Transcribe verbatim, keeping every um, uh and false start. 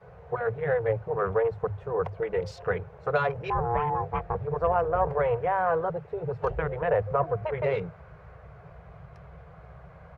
Where here in Vancouver, it rains for two or three days straight. So the idea, people say, oh, I love rain. Yeah, I love it too, if it's for thirty minutes, not for three days.